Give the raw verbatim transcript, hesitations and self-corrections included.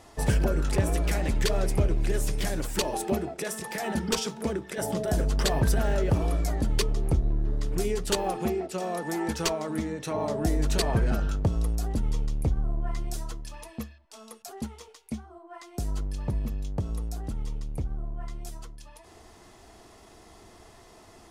Boah, du klärst dir keine Girls, boah, du klärst dir keine Flaws, boah, du klärst dir keine Mische, boah, du klärst nur deine Props, hey, yo. Real talk, real talk, real talk, real talk, real talk, ja.